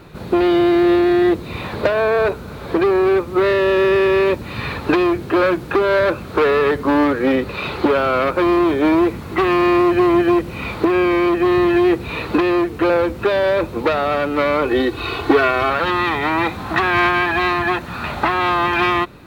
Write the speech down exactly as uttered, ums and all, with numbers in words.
Banari ya